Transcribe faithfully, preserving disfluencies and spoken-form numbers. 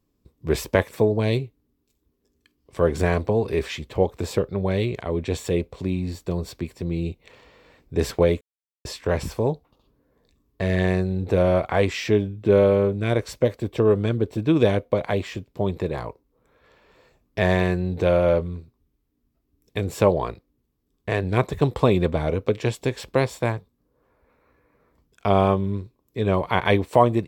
respectful way. For example, if she talked a certain way, I would just say, please don't speak to me this way. It's stressful. And uh, I should uh, not expect her to remember to do that, but I should point it out. And um, and so on. And not to complain about it, but just to express that. Um, you know, I, I find it